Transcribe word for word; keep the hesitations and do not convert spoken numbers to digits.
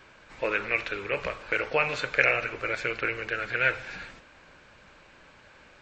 o del norte de Europa. Pero ¿cuándo se espera la recuperación del turismo internacional?